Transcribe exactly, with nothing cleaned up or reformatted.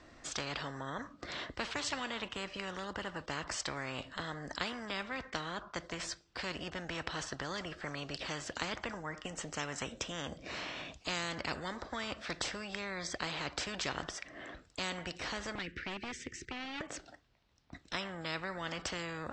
stay-at-home mom. But first I wanted to give you a little bit of a backstory. Um, I never thought that this could even be a possibility for me because I had been working since I was eighteen. And at one point for two years I had two jobs. And because of my previous experience, I never wanted to